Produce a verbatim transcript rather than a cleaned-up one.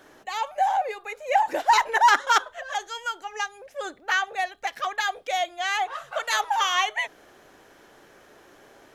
ดำน้ำอยู่ไปเที่ยวกันนะแล้วก็แบบกำลังฝึกดำไงแต่เขาดำเก่งไงเขาดำหายไป